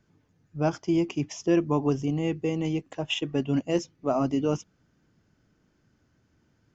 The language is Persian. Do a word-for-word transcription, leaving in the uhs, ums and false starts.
وقتی یک هیپستر با گزینه‌ای بین یک کفش بدون اسم و آدیداس